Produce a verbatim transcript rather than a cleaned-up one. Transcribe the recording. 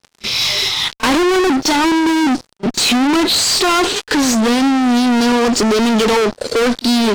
I don't want to download too much stuff, because then, you know, it's gonna get all quirky